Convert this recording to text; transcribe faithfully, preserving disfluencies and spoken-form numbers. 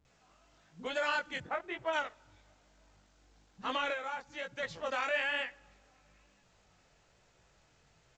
गुजरात की धरती पर हमारे राष्ट्रीय अध्यक्ष पधारे हैं।